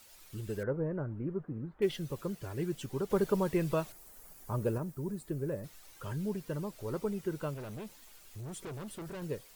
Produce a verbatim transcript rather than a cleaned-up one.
இந்த தடவை நான் லீவுக்கு ஹில் ஸ்டேஷன் பக்கம் தலை வச்சு கூட படுக்க மாட்டேன்பா. அங்கெல்லாம் டூரிஸ்டுங்களை கண்மூடித்தனமா கொலை பண்ணிட்டு இருக்காங்களாமே, நியூஸ்ல தான் சொல்றாங்க.